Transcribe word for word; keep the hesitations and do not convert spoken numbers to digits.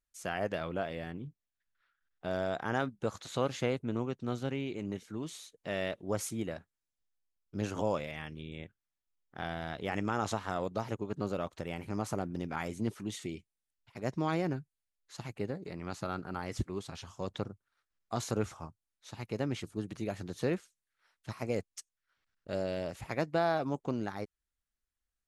سعادة او لا يعني. آه، انا باختصار شايف من وجهة نظري ان الفلوس آه، وسيلة مش غاية يعني. آه، يعني بمعنى صح اوضح لك وجهة نظري اكتر. يعني احنا مثلا بنبقى عايزين الفلوس في ايه؟ حاجات معينة، صح كده؟ يعني مثلا انا عايز فلوس عشان خاطر اصرفها، صح كده؟ مش الفلوس بتيجي عشان تتصرف في حاجات. آه، في حاجات بقى ممكن